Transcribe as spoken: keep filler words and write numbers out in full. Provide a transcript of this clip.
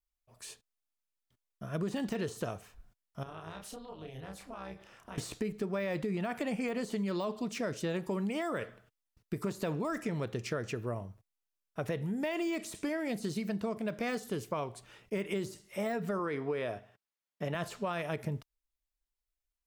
I was into this stuff. Uh, absolutely. And that's why I speak the way I do. You're not going to hear this in your local church. They don't go near it because they're working with the Church of Rome. I've had many experiences, even talking to pastors, folks. It is everywhere. And that's why I continue.